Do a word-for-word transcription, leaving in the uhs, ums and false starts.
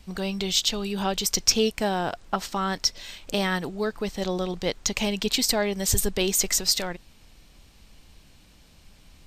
I'm going to show you how just to take a, a font and work with it a little bit to kind of get you started, and this is the basics of starting.